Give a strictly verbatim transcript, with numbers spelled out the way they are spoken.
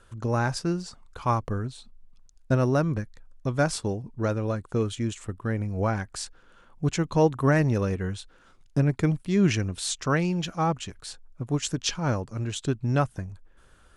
glasses, coppers, an alembic, a vessel rather like those used for graining wax, which are called granulators, and a confusion of strange objects of which the child understood nothing.